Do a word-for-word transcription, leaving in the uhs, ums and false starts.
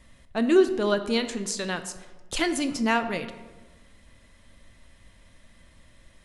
A news bill at the entrance announced, "Kensington outraged."